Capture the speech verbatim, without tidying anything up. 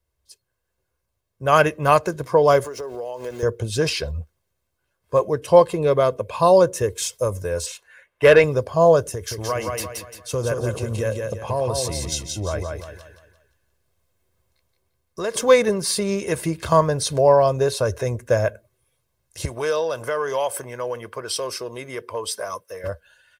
Not, not that the pro-lifers are wrong in their position, but we're talking about the politics of this, getting the politics right, right so that so we that can we get, get the policies, policies right. right. Let's wait and see if he comments more on this. I think that he will, and very often, you know, when you put a social media post out there,